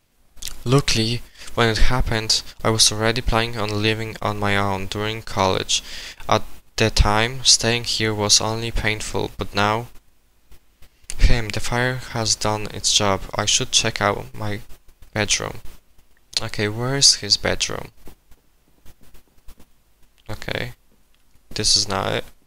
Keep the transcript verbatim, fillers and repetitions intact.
Luckily, when it happened, I was already planning on living on my own during college. At that time, staying here was only painful, but now... Hmm, the fire has done its job. I should check out my bedroom. Okay, where is his bedroom? Okay, this is not it.